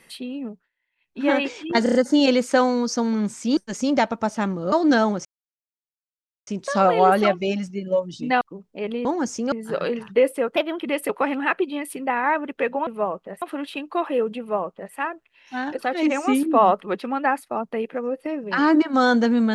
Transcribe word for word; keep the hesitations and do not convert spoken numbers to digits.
Tinho. E aí Mas, assim, eles são são mansinhos, assim, dá pra passar a mão ou não? Assim, tu só Não, eles olha, são. vê eles de longe. Não, eles, Bom, assim, ó. Ah, ele tá. desceu. Teve um que desceu correndo rapidinho assim da árvore, pegou uma de volta. Um frutinho e correu de volta, sabe? Eu só Ai, tirei umas sim. fotos. Vou te mandar as fotos aí pra você ver. Ah, me manda, me manda.